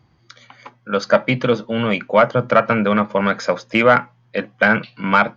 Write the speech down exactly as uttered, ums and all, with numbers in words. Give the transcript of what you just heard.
Los capítulos uno y cuatro tratan de una forma exhaustiva el Plan Marshall.